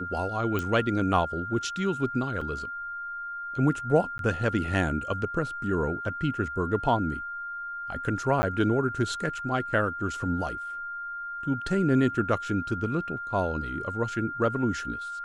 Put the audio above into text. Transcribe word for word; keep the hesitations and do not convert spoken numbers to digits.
while I was writing a novel which deals with nihilism, and which brought the heavy hand of the press bureau at Petersburg upon me. I contrived, in order to sketch my characters from life, to obtain an introduction to the little colony of Russian revolutionists